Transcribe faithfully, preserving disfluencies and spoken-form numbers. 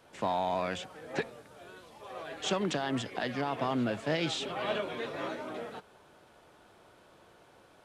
fours. Sometimes I drop on my face.